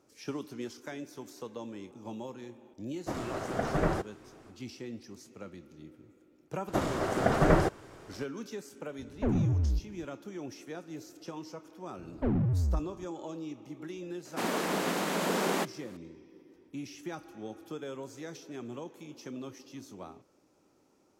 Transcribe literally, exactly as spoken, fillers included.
Wśród mieszkańców Sodomy i Gomory nie znalazło się nawet dziesięciu sprawiedliwych. Prawda, że ludzie sprawiedliwi i uczciwi ratują świat, jest wciąż aktualna. Stanowią oni biblijny zakon ziemi i światło, które rozjaśnia mroki i ciemności zła.